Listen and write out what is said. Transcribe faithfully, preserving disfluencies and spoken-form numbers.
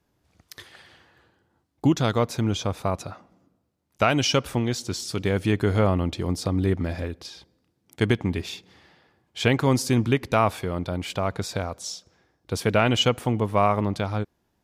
Guter Gott, himmlischer Vater, deine Schöpfung ist es, zu der wir gehören und die uns am Leben erhält. Wir bitten dich, schenke uns den Blick dafür und ein starkes Herz, dass wir deine Schöpfung bewahren und erhalten.